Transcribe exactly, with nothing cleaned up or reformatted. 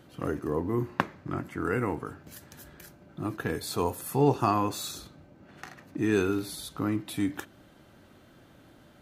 Sorry, Grogu, knocked you right over. Okay, so a full house is going to